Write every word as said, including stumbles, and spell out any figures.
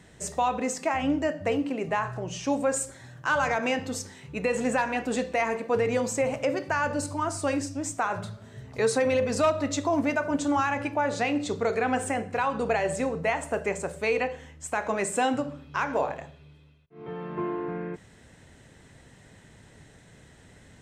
Pobres que ainda têm que lidar com chuvas, alagamentos e deslizamentos de terra que poderiam ser evitados com ações do Estado. Eu sou Emília Bisotto e te convido a continuar aqui com a gente. O programa Central do Brasil desta terça-feira está começando agora.